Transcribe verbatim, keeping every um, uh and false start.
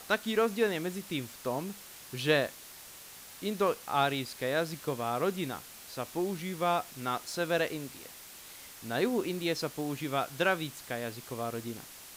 taký rozdiel je medzi tým v tom, že indoárijská jazyková rodina sa používa na severe Indie. Na juhu Indie sa používa dravídská jazyková rodina.